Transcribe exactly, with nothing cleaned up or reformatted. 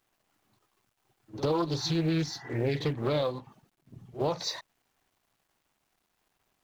Though the series rated well, what's